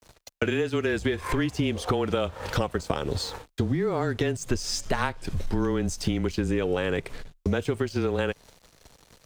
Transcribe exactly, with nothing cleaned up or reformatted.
But it is what it is. We have three teams going to the conference finals. So we are against the stacked Bruins team, which is the Atlantic. Metro versus Atlantic.